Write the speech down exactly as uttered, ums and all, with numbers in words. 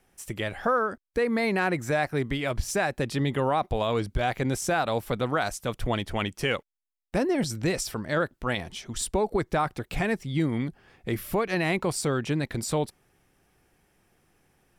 to get hurt, they may not exactly be upset that Jimmy Garoppolo is back in the saddle for the rest of twenty twenty-two. Then there's this from Eric Branch, who spoke with Doctor Kenneth Jung, a foot and ankle surgeon that consults